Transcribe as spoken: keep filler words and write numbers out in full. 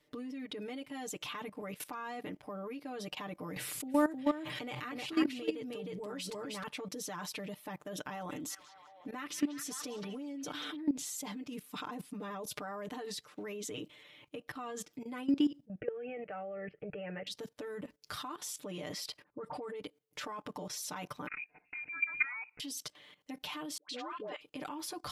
Blue through Dominica is a category five and Puerto Rico is a category four, and it actually, and it actually made it made the it worst, worst natural disaster to affect those islands. Maximum sustained winds, one hundred seventy-five miles per hour. That is crazy. It caused ninety billion dollars in damage, the third costliest recorded tropical cyclone. Just, they're catastrophic. It also